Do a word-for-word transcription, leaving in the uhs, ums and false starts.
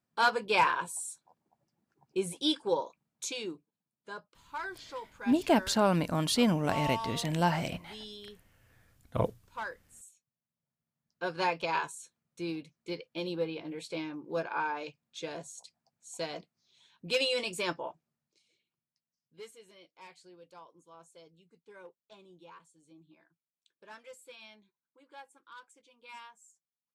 of a gas is equal to the partial pressure. Mikä psalmi on sinulla erityisen läheinen? No. Parts of that gas. Dude, did anybody understand what I just said? I'm giving you an example. This isn't actually what Dalton's law said. You could throw any gases in here. But I'm just saying, we've got some oxygen gas.